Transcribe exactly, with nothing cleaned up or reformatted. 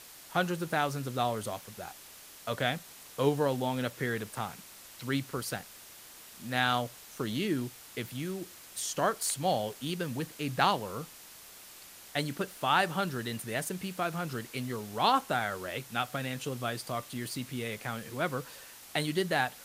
hundreds of thousands of dollars off of that, okay, over a long enough period of time, three percent. Now, for you, if you start small, even with a dollar, and you put five hundred into the S and P five hundred in your Roth I R A, not financial advice, talk to your C P A, accountant, whoever, and you did that